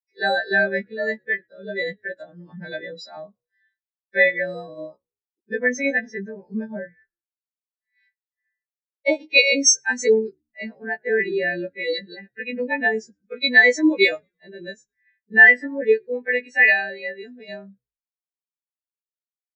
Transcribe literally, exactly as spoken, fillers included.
la, la vez que la despertó, la había despertado nomás, no la había usado. Pero me parece que están haciendo un mejor. Es que es así un, es una teoría lo que ellos, porque nunca nadie, porque nadie se murió, ¿entendés? Nadie se murió como para que Sarah diga, Dios mío.